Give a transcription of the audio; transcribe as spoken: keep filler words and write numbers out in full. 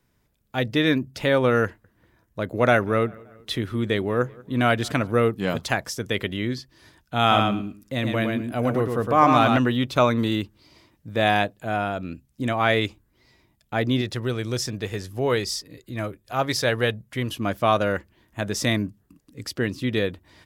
I didn't tailor like what I wrote to who they were. You know, I just kind of wrote yeah. a text that they could use. Um, um, and, and when, when I went to work for Obama, Obama, I remember you telling me that, um, you know, I I needed to really listen to his voice. You know, obviously I read Dreams from My Father, had the same experience you did.